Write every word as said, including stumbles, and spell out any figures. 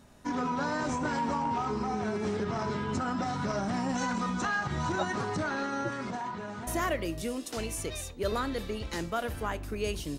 Saturday, June twenty-sixth, Yolanda B. and Butterfly Creations